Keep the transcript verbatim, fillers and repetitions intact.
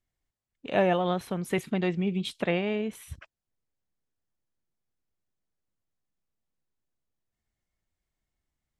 Aí ela lançou, não sei se foi em dois mil e vinte e três.